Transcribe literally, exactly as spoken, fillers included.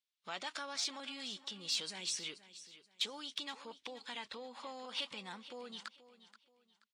和田川下流域に所在する町域の北方から東方を経て南方に